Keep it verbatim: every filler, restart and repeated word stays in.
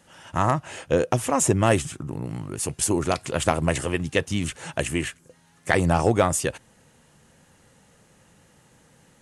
Ah, a França é mais... São pessoas lá que estão mais reivindicativas, às vezes caem na arrogância.